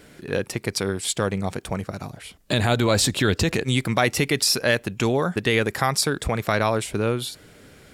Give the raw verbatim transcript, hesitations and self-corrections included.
Uh, tickets are starting off at twenty-five dollars. And how do I secure a ticket? You can buy tickets at the door the day of the concert, twenty-five dollars for those.